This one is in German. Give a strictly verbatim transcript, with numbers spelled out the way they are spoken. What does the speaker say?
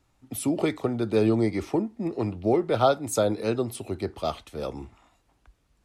Suche konnte der Junge gefunden und wohlbehalten seinen Eltern zurückgebracht werden.